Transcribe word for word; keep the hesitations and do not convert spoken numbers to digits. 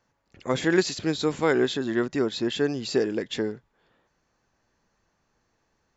Australia's experience so far illustrates the gravity of the situation he said at the lecture